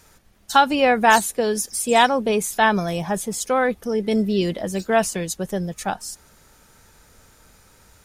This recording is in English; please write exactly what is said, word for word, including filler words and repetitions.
Javier Vasco's Seattle-based family has historically been viewed as aggressors within the Trust.